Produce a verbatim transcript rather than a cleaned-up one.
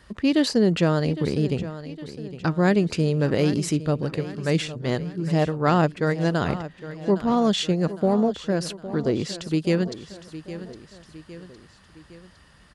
Peterson and Johnny were eating. A writing team of A E C Public Information men who had arrived during the night were polishing a formal press release to be given to